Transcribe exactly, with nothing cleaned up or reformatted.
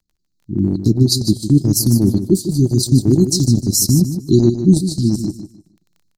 Le diagnostic de cuir rassemble les configurations relativement récentes et les plus utilisées.